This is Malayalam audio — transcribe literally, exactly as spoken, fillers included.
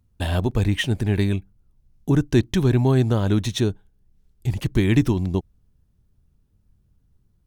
ലാബ് പരീക്ഷണത്തിനിടയിൽ ഒരു തെറ്റ് വരുമോ എന്ന് ആലോചിച്ച് എനിക്ക് പേടി തോന്നുന്നു.